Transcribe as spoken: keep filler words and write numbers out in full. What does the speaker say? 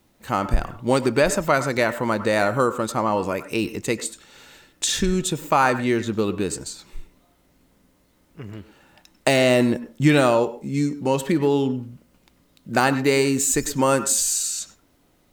compound. One of the best advice I got from my dad, I heard from the time I was like eight, it takes two to five years to build a business. Mm-hmm. And, you know, you most people, ninety days, six months,